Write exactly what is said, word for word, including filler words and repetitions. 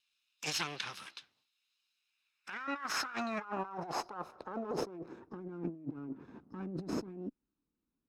is uncovered. And I'm not saying you won't know the stuff, I'm not saying I know you don't, I'm just saying